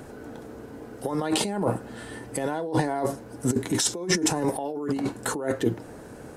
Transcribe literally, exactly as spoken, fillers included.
on my camera, and I will have the exposure time already corrected.